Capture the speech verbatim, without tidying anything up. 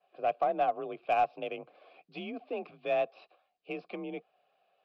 because I find that really fascinating. Do you think that his communication